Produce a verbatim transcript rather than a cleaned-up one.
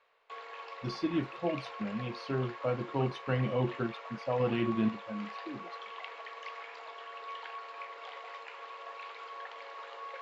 The City of Cold Spring is served by the Cold Spring-Oakhurst Consolidated Independent School District.